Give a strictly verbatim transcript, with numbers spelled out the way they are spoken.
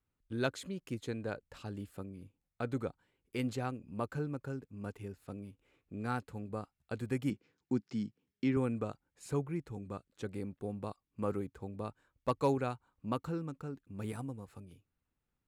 ꯂꯛꯁꯃꯤ ꯀꯤꯆꯟꯗ ꯊꯥꯂꯤ ꯐꯪꯉꯤ ꯑꯗꯨꯒ ꯏꯟꯖꯥꯡ ꯃꯈꯜ ꯃꯈꯜ ꯃꯊꯦꯜ ꯐꯪꯉꯤ ꯉꯥ ꯊꯣꯡꯕ ꯑꯗꯨꯗꯒꯤ ꯎꯇꯤ ꯏꯔꯣꯟꯕ ꯁꯧꯒ꯭ꯔꯤ ꯊꯣꯡꯕ ꯆꯒꯦꯝꯄꯣꯝꯕ ꯃꯔꯣꯏ ꯊꯣꯡꯕ ꯄꯀꯧꯔꯥ ꯃꯈꯜ ꯃꯈꯜ ꯃꯌꯥꯝ ꯑꯃ ꯐꯪꯉꯤ꯫